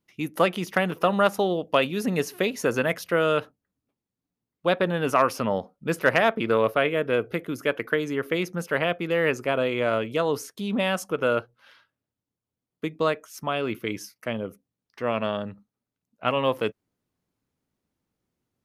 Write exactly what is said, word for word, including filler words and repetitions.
He's like he's trying to thumb wrestle by using his face as an extra weapon in his arsenal. Mister Happy, though, if I had to pick who's got the crazier face, Mister Happy there has got a uh, yellow ski mask with a big black smiley face kind of drawn on. I don't know if it